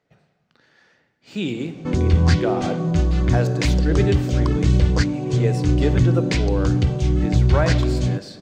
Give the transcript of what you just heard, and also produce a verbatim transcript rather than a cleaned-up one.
He, meaning God, has distributed freely, he has given to the poor, his righteousness